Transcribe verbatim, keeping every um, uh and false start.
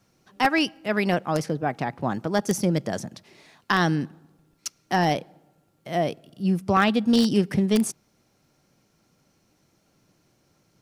Every every note always goes back to Act One, but let's assume it doesn't. Um, uh, uh, you've blinded me. You've convinced